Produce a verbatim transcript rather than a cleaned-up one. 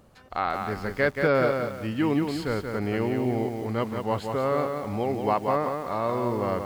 Uh, des d'aquest uh, dilluns uh, teniu una proposta molt guapa al